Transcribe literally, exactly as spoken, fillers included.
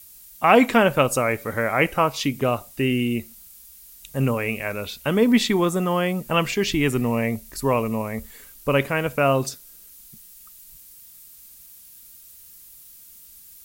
I kind of felt sorry for her. I thought she got the annoying edit. And maybe she was annoying. And I'm sure she is annoying because we're all annoying. But I kind of felt...